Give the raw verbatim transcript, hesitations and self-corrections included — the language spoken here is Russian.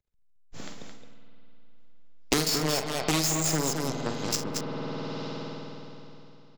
Песня из